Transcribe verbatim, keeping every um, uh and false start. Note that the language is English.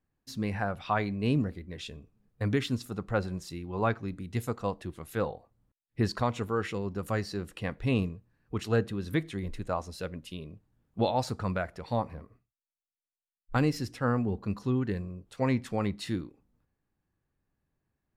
may have high name recognition, ambitions for the presidency will likely be difficult to fulfill. His controversial, divisive campaign, which led to his victory in two thousand seventeen, will also come back to haunt him. Anez's term will conclude in twenty twenty-two.